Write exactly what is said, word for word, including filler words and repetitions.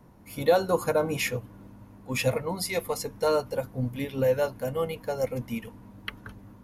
Giraldo Jaramillo, cuya renuncia fue aceptada tras cumplir la edad canónica de retiro.